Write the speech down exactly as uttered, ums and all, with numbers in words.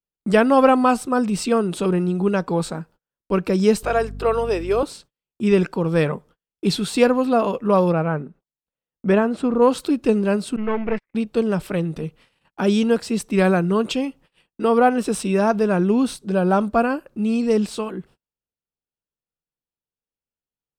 Ya no habrá más maldición sobre ninguna cosa, porque allí estará el trono de Dios y del Cordero, y sus siervos lo, lo adorarán. Verán su rostro y tendrán su nombre escrito en la frente. Allí no existirá la noche, no habrá necesidad de la luz de la lámpara ni del sol,